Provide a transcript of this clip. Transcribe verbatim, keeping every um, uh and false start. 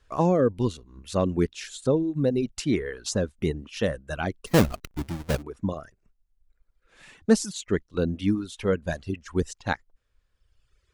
Our bosoms on which so many tears have been shed that I cannot do them with mine." Missus Strickland used her advantage with tact.